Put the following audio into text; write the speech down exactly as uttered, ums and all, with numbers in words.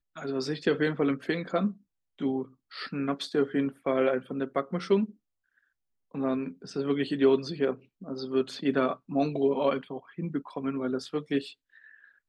Also, was ich dir auf jeden Fall empfehlen kann, du schnappst dir auf jeden Fall einfach eine Backmischung und dann ist das wirklich idiotensicher. Also, wird jeder Mongo auch einfach auch hinbekommen, weil das wirklich